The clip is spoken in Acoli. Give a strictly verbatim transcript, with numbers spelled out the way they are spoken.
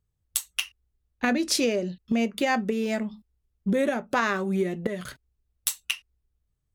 abicel med ki abiro bedo apar wiye adek.